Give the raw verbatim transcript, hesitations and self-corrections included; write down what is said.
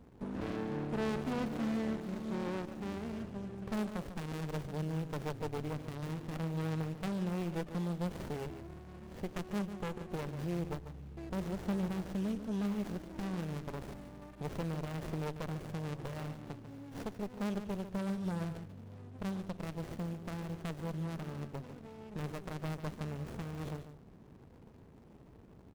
Tantas palabras bonitas yo podría falar para un hombre tan oído como você. Se te tem um pouco de ajuda, mas você merece muito mais do que palavras. Você merece meu coração aberto, suplicando pelo teu amor, pronto para você entrar e fazer morada. Mas através dessa mensagem,